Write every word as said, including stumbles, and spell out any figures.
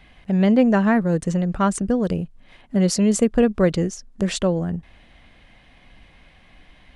and mending the high roads is an impossibility, and as soon as they put up bridges, they're stolen.